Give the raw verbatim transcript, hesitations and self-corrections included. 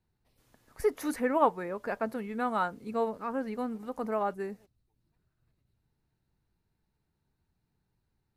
혹시 주 재료가 뭐예요? 그 약간 좀 유명한 이거 아 그래서 이건 무조건 들어가지.